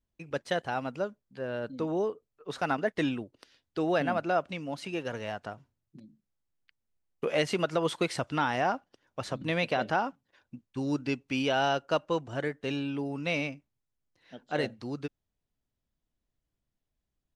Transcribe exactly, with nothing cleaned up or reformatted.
एक बच्चा था मतलब अ, तो हम्म। वो उसका नाम था टिल्लू। तो वो है ना हम्म। मतलब अपनी मौसी के घर गया था। हम्म। तो ऐसे ही मतलब उसको एक सपना आया। और हम्म, सपने में क्या अच्छा। था? दूध पिया कप भर टिल्लू ने। अच्छा। अरे दूध